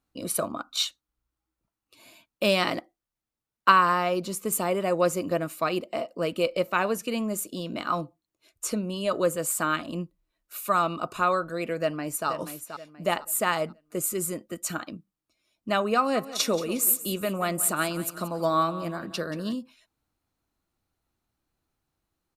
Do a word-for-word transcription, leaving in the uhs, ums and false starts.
you so much. And I just decided I wasn't going to fight it. Like if I was getting this email, to me, it was a sign from a power greater than myself, than myself, than myself that said, this isn't the time. Now, we all have, have choice, choice, even when, when signs come along in our journey.